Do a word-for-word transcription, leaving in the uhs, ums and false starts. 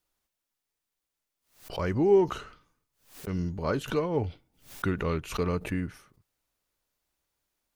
Freiburg im Breisgau gilt als relativ